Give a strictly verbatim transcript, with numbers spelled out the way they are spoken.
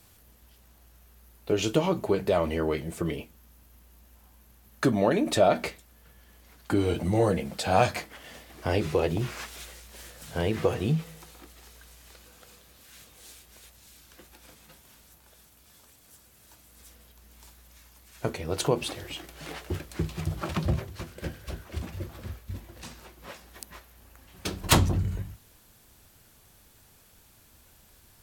There's a dog quit down here waiting for me. Good morning, Tuck. Good morning, Tuck. Hi, buddy. Hi, buddy. Okay, let's go upstairs.